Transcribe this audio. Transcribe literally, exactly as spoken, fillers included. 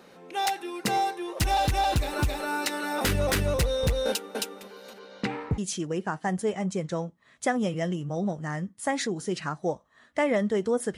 No do, no do, no no， gotta gotta gotta yo yo。一起违法犯罪案件中，江演员李某某男，三十五岁查获，该人对多次